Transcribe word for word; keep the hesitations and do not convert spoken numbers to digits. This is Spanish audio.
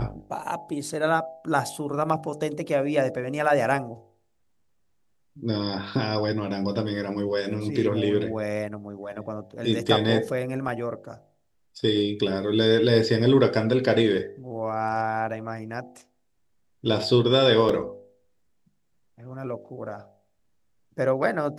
Papi, esa era la, la zurda más potente que había. Después venía la de Arango. Ah, bueno, Arango también era muy bueno en un Sí, tiro muy libre. bueno, muy bueno. Cuando él Y destacó tiene, fue en el Mallorca. sí, claro, le, le decían el huracán del Caribe, Guara, imagínate. la zurda de oro. Es una locura. Pero bueno,